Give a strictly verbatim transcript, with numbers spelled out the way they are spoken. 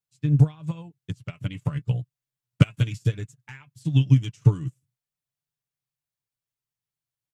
in Bravo, it's Bethany Frankel. Bethany said it's absolutely the truth.